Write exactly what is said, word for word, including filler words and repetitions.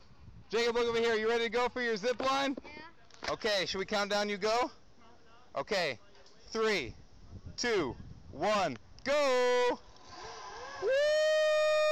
Jacob, look over here. You ready to go for your zip line? Yeah. Okay, should we count down? You go? Okay. Three, two, one, go! Woo!